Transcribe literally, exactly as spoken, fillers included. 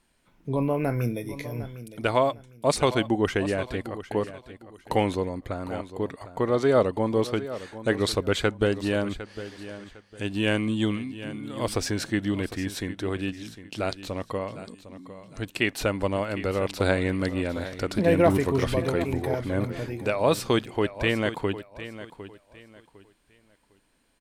Gondolom nem mindegyiken. De ha azt hallod, hogy bugos egy játék, akkor konzolon pláne, akkor, akkor azért arra gondolsz, hogy legrosszabb esetben egy ilyen, egy ilyen un, Assassin's Creed Unity szintű, hogy így látszanak, a, hogy két szem van az ember arca helyén, meg ilyenek. Tehát, hogy ilyen durva grafikai bugok, nem? De az, hogy, hogy tényleg, hogy